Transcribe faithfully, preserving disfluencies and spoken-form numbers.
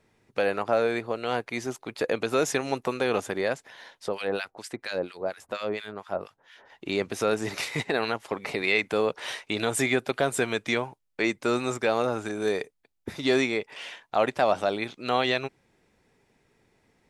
Pero enojado y dijo, no, aquí se escucha. Empezó a decir un montón de groserías sobre la acústica del lugar. Estaba bien enojado. Y empezó a decir que era una porquería y todo. Y no siguió tocando, se metió. Y todos nos quedamos así de. Yo dije, ahorita va a salir. No, ya no.